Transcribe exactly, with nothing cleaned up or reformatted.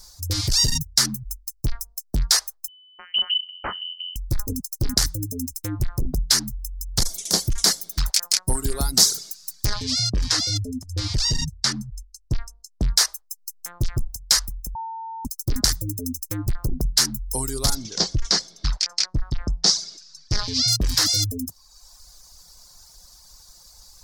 Audiolândia. Audiolândia.